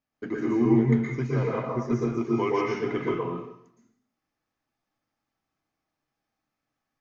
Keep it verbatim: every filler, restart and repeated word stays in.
Der Geflogene gibt sich eine abgesetzte, vollständige Rolle.